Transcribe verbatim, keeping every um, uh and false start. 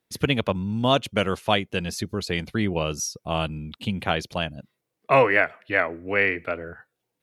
he's putting up a much better fight than his Super Saiyan three was on King Kai's planet. Oh, yeah. Yeah, way better.